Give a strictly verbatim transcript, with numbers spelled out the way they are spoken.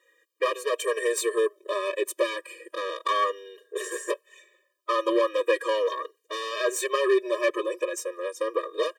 God does not turn his or her uh, its back uh, on on the one that they call on. Uh, as you might read in the hyperlink that I send that I send blah, blah, blah.